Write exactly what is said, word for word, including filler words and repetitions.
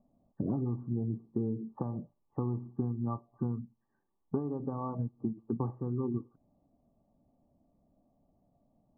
helal olsun yani işte sen çalıştın, yaptın, böyle devam ettin, işte başarılı olursun.